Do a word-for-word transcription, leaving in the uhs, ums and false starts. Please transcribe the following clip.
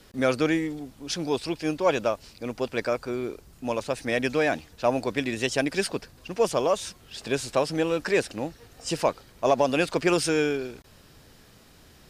Mi-aș dori și în construcții în toate, dar eu nu pot pleca că m-a lăsat femeia de doi ani și am un copil de zece ani crescut. Și nu pot să-l las și trebuie să stau să mi-l cresc, nu? Ce fac? Îl abandonez copilul să